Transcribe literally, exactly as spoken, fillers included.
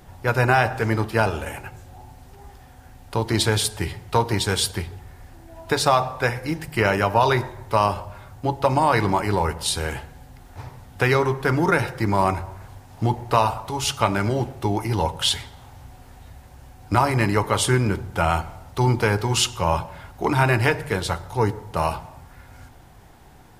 ja te näette minut jälleen. Totisesti, totisesti, te saatte itkeä ja valittaa, mutta maailma iloitsee. Te joudutte murehtimaan, mutta tuskanne muuttuu iloksi. Nainen, joka synnyttää, tuntee tuskaa, kun hänen hetkensä koittaa.